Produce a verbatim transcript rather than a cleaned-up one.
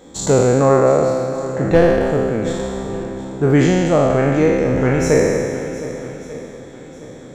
So in order to get cooking, the visions on twenty-eighth and twenty-second